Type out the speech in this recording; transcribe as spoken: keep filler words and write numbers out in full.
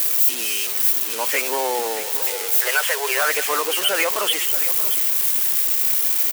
y no tengo plena seguridad de qué fue lo que sucedió, pero sí.